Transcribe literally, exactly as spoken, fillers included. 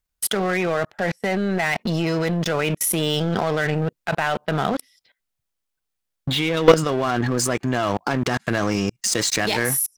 story or a person that you enjoyed seeing or learning about the most? Gia was the one who was like, no, I'm definitely cisgender. Yes.